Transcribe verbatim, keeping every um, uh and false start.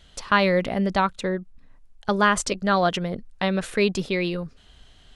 tired, and the doctor, a last acknowledgement. I am afraid to hear you.